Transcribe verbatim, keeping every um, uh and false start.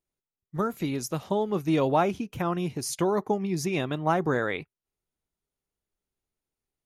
Murphy is the home of the Owyhee County Historical Museum and Library.